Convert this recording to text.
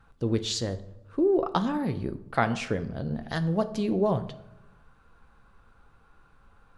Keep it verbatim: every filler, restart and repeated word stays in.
The witch said, "Who are you, countryman, and what do you want?"